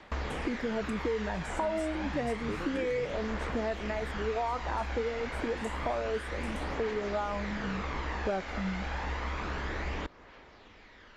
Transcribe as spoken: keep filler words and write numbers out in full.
to have you feel like home, to have you here, and to have a nice walk afterwards here in the forest and show you around and welcome.